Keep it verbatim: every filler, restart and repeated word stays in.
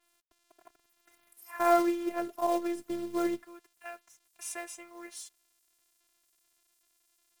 Harry has always been very good at assessing risks.